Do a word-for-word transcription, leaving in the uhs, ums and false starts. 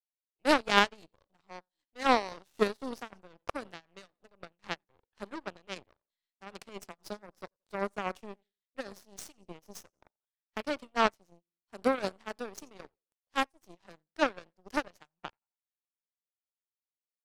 没有压力的，然后没有学术上的困难，没有那个门槛的很入门的内容，然后你可以从生活周周遭去认识性别是什么，还可以听到其实很多人他对于性别有他自己很个人独特的想法。